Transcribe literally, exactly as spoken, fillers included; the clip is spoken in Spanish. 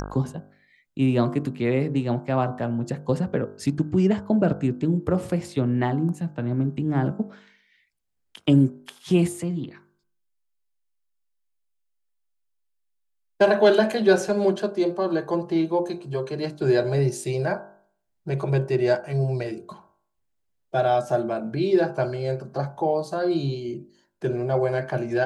cosas y digamos que tú quieres, digamos que abarcar muchas cosas, pero si tú pudieras convertirte en un profesional instantáneamente en algo, ¿en qué sería? ¿Te recuerdas que yo hace mucho tiempo hablé contigo que yo quería estudiar medicina? Me convertiría en un médico para salvar vidas también, entre otras cosas, y tener una buena calidad.